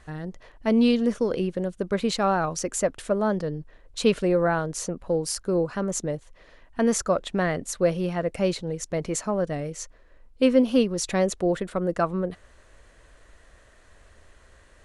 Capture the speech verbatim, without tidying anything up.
and knew little even of the British Isles except for London, chiefly around St Paul's School, Hammersmith, and the Scotch manse where he had occasionally spent his holidays. Even he was transported from the government